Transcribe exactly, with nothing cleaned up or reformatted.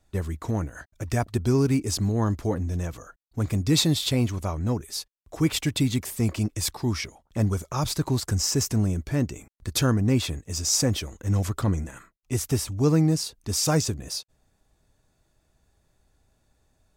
every corner, adaptability is more important than ever. When conditions change without notice, quick strategic thinking is crucial. And with obstacles consistently impending, determination is essential in overcoming them. It's this willingness, decisiveness,